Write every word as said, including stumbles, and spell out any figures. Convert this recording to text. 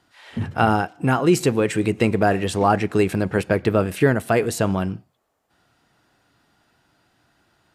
Uh, not least of which we could think about it just logically from the perspective of if you're in a fight with someone